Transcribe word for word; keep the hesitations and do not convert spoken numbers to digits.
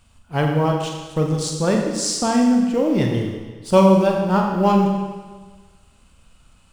I watched for the slightest sign of joy in you, so that not one